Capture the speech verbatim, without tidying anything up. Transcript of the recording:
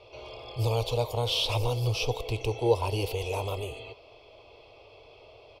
নড়াচড়া করার সামান্য শক্তিটুকু হারিয়ে ফেললাম আমি।